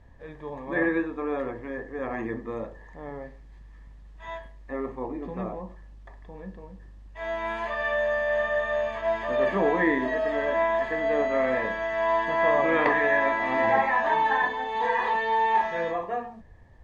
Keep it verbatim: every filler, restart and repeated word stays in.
Elle tourne, voilà. Je l'ai fait tout à l'heure, je vais l'arranger un peu. Ah ouais. Elle le fait, oui, comme ça. Tournez, moi. Tournez, tournez. Attention, oui, c'est comme ça, ça va. Ça va.